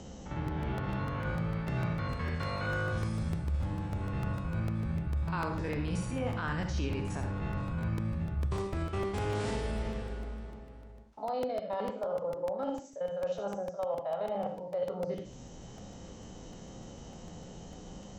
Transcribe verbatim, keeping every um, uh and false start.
Autor emisije Ana Ćirica. Moje ime je Branislava Podrumac, završila sam solo pevanje na Fakultetu muzičke